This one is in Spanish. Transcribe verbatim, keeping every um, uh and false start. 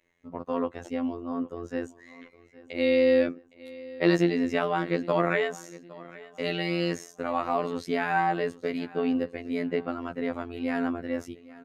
por todo lo que hacíamos, ¿no? Entonces, eh, él es el licenciado Ángel Torres, él es trabajador social, es perito independiente para la materia familiar, la materia